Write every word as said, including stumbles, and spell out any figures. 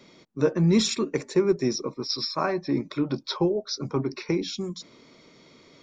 The initial activities of the society included talks and publications.